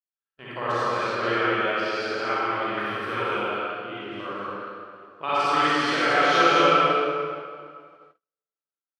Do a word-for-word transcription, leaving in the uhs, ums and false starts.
And Carson has a great idea as to how we can fulfill that even further. Lots of reasons to check out the show, though.